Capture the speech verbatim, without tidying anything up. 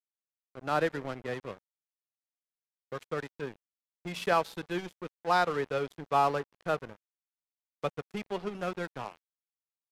but not everyone gave up. Verse thirty-two, he shall seduce with flattery those who violate the covenant, but the people who know their God